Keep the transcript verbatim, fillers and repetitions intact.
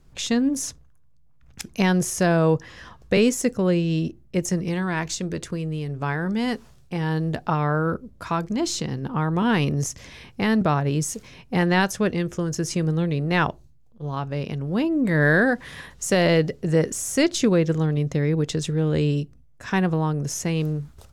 actions. And so basically, it's an interaction between the environment and our cognition, our minds and bodies. And that's what influences human learning. Now, LaVey and Wenger said that situated learning theory, which is really kind of along the same